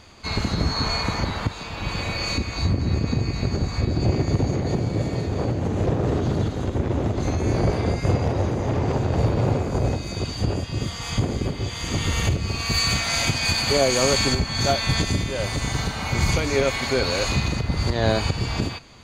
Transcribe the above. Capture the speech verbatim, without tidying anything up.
Yeah, I reckon that, yeah, there's plenty enough to do it. Yeah.